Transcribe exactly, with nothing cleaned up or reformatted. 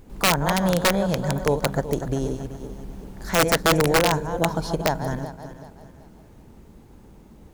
ก่อนหน้านี้ก็ได้เห็นทำตัวปกติดีใครจะไปรู้ล่ะว่าเขาคิดแบบนั้น